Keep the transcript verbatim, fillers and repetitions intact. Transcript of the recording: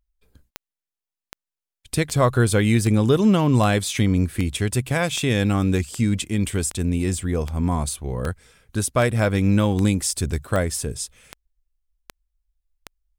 TikTokers are using a little-known live streaming feature to cash in on the huge interest in the Israel-Hamas war, despite having no links to the crisis.